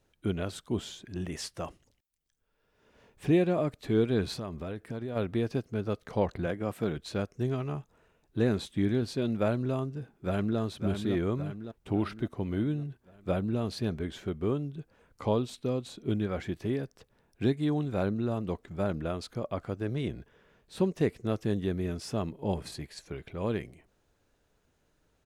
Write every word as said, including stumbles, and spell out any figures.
Unescos lista. Flera aktörer samverkar i arbetet med att kartlägga förutsättningarna. Länsstyrelsen Värmland, Värmlands museum, Värmland, Torsby kommun, Värmlands hembygdsförbund, Karlstads universitet, Region Värmland och Värmländska akademin som tecknat en gemensam avsiktsförklaring.